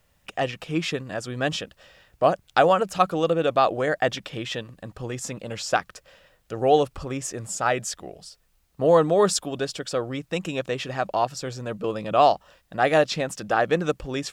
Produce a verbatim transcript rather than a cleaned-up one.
education, as we mentioned. But I want to talk a little bit about where education and policing intersect, the role of police inside schools. More and more school districts are rethinking if they should have officers in their building at all, and I got a chance to dive into the police